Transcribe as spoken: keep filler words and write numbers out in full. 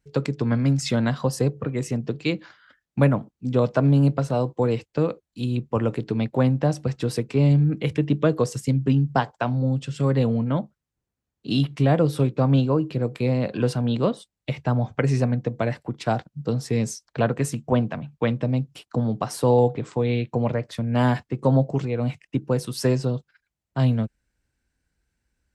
esto que tú me mencionas, José, porque siento que, bueno, yo también he pasado por esto y por lo que tú me cuentas, pues yo sé que mm, este tipo de cosas siempre impactan mucho sobre uno. Y claro, soy tu amigo y creo que los amigos estamos precisamente para escuchar. Entonces, claro que sí, cuéntame, cuéntame qué- cómo pasó, qué fue, cómo reaccionaste, cómo ocurrieron este tipo de sucesos. Ay, no.